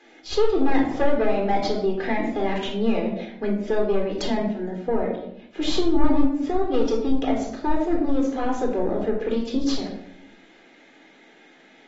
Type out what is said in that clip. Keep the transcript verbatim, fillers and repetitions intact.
She did not say very much of the occurrence that afternoon when Sylvia returned from the fort, for she wanted Sylvia to think as pleasantly as possible of her pretty teacher.